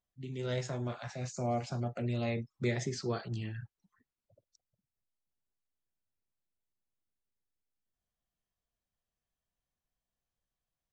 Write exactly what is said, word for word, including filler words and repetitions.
dinilai sama asesor, sama penilai beasiswanya.